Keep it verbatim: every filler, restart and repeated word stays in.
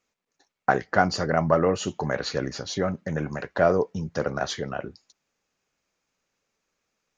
Alcanza gran valor su comercialización en el mercado internacional.